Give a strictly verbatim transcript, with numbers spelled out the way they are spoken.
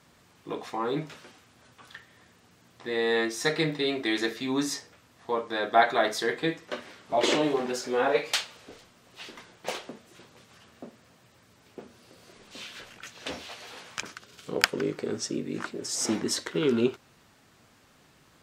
look fine. The second thing, there's a fuse for the backlight circuit. I'll show you on the schematic. Hopefully you can see the, you can see this clearly.